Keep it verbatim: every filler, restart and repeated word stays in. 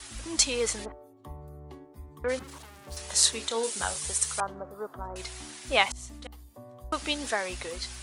Sudden tears in the... The sweet old mouth as the grandmother replied, "Yes, you've been very good.